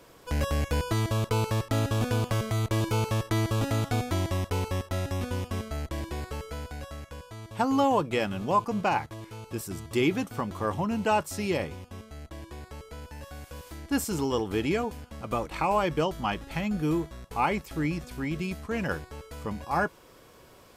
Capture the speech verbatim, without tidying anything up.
Hello again and welcome back. This is David from Korhonen dot C A. This is a little video about how I built my Pangu i three three D printer from R